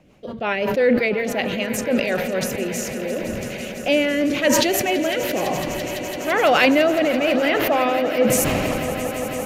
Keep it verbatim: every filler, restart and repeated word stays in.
by third graders at Hanscom Air Force Base School and has just made landfall. Carl, I know when it made landfall, it's